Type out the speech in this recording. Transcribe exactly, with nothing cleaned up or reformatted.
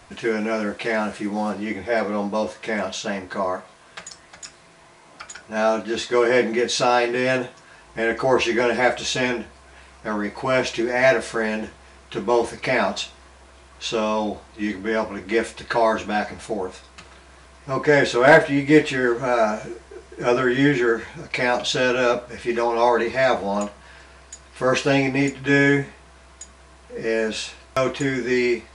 to another account if you want. You can have it on both accounts, same car. Now just go ahead and get signed in, and of course you're going to have to send a request to add a friend to both accounts so you can be able to gift the cars back and forth. Okay, so after you get your uh, other user account set up, if you don't already have one, first thing you need to do is go to the